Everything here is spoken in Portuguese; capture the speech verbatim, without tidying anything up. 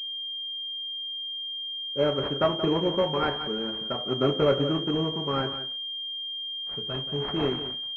É, você tá no piloto automático, né? Você tá andando pela vida no piloto automático. Você tá inconsciente.